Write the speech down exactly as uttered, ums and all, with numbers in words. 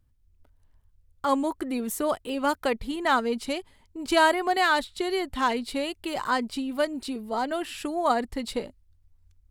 અમુક દિવસો એવા કઠીન આવે છે જ્યારે મને આશ્ચર્ય થાય છે કે આ જીવન જીવવાનો શું અર્થ છે.